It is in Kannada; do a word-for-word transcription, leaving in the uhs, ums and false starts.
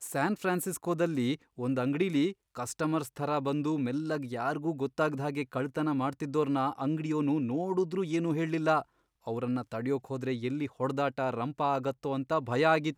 ಸ್ಯಾನ್ ಫ್ರಾನ್ಸಿಸ್ಕೋದಲ್ಲಿ ಒಂದ್ ಅಂಗ್ಡಿಲಿ ಕಸ್ಟಮರ್ಸ್ ಥರ ಬಂದು ಮೆಲ್ಲಗ್ ಯಾರ್ಗೂ ಗೊತ್ತಾಗ್ದ್ಹಾಗೆ ಕಳ್ತನ ಮಾಡ್ತಿದ್ದೋರ್ನ ಅಂಗ್ಡಿಯೋನು ನೋಡುದ್ರೂ ಏನೂ ಹೇಳ್ಲಿಲ್ಲ. ಅವ್ರನ್ನ ತಡ್ಯೋಕ್ ಹೋದ್ರೆ ಎಲ್ಲಿ ಹೊಡ್ದಾಟ, ರಂಪ ಆಗತ್ತೋ ಅಂತ ಭಯ ಆಗಿತ್ತು.